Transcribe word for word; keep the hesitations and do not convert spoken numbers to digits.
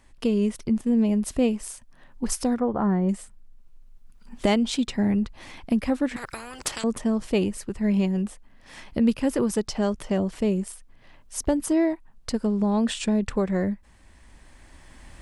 gazed into the man's face with startled eyes. Then she turned and covered her own telltale face with her hands, and because it was a telltale face, Spencer took a long stride toward her.